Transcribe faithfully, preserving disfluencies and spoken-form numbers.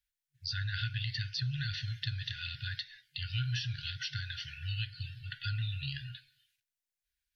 Seine Habilitation erfolgte mit der Arbeit »Die römischen Grabsteine von Noricum und Pannonien«.